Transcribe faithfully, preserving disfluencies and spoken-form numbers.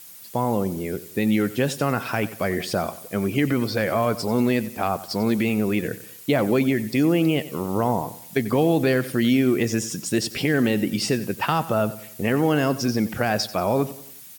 following you, then you're just on a hike by yourself. And we hear people say, oh, it's lonely at the top. It's lonely being a leader. Yeah, well, you're doing it wrong. The goal there for you is this, it's this pyramid that you sit at the top of, and everyone else is impressed by all the